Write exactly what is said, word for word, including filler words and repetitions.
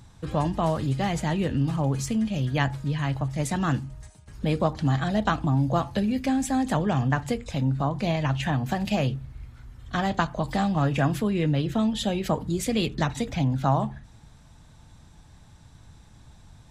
廣播而家係十一月五號星期日，以下國際新聞。美國同埋阿拉伯盟國對於加沙走廊立即停火嘅立場分歧。阿拉伯國家外長呼籲美方說服以色列立即停火。